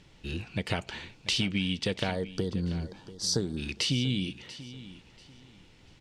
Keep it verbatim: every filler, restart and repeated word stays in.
นะครับทีวีจะกลายเป็นสื่อที่